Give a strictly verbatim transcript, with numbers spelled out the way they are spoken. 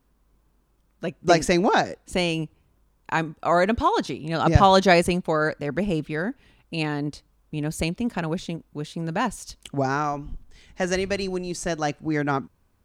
Like, they, like saying what? Saying, I'm, or an apology, you know, yeah. apologizing for their behavior and, you know, same thing, kind of wishing, wishing the best. Wow. Has anybody, when you said like, we're not